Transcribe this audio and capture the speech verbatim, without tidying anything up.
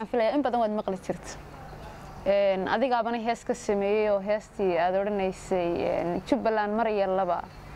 filaya in badan wad maqli jirto een adiga abana hees ka sameeyay oo heestii aad oranaysay een Jubbaland mar iyo laba